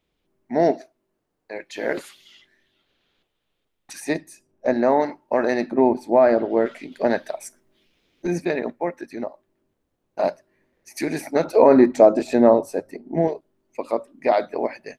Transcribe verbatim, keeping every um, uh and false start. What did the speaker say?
move their chairs to sit alone or in groups while working on a task. This is very important, you know, that students not only traditional setting, مو فقط قاعدة واحدة